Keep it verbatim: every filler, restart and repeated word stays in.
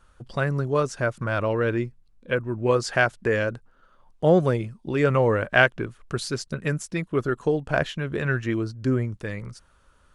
Plainly was half mad already. Edward was half dead. Only Leonora, active, persistent instinct with her cold passion of energy, was doing things.